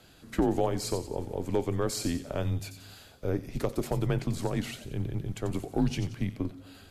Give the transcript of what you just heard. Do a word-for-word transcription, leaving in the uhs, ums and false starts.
pure voice of, of, of love and mercy, and uh, he got the fundamentals right in, in, in terms of urging people